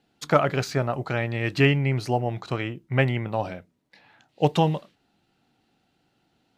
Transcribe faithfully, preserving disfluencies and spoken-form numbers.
Ruská agresia na Ukrajine je dejinným zlomom, ktorý mení mnohé. O tom,